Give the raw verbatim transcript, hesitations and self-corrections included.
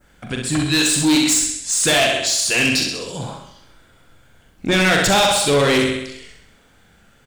But to this week's Savage Sentinel. Then in our top story,